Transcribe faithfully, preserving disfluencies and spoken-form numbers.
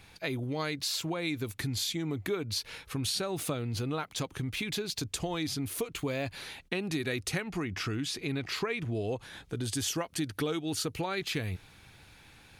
A wide swathe of consumer goods, from cell phones and laptop computers to toys and footwear, ended a temporary truce in a trade war that has disrupted global supply chain.